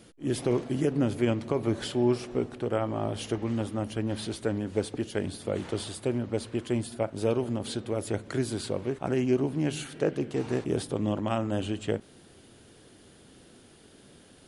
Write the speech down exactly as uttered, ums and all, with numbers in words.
Jest to jedna z wyjątkowych służb, która ma szczególne znaczenie w systemie bezpieczeństwa i to w systemie bezpieczeństwa zarówno w sytuacjach kryzysowych, ale i również wtedy, kiedy jest to normalne życie.